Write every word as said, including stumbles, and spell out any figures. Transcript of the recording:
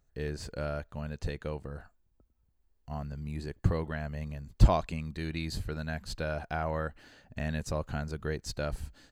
is uh, going to take over on the music programming and talking duties for the next uh, hour, and it's all kinds of great stuff.